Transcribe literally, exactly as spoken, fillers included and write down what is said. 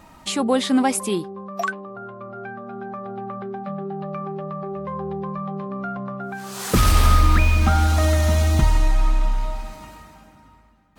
Еще больше новостей.